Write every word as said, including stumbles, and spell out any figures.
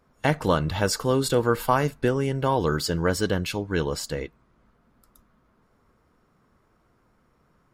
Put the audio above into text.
Eklund has closed over five billion dollars in residential real estate.